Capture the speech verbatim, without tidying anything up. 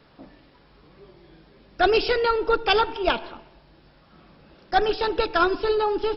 commission ने उनको तलब किया था, कमीशन के काउंसिल ने उनसे